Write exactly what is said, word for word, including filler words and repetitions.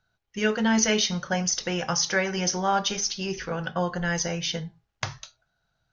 The organisation claims to be Australia's largest youth-run organisation.